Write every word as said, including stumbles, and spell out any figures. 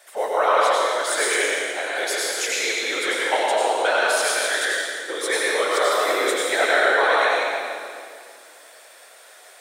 For us conversation and this is achieved using multiple meta sensors whose inputs are fused together by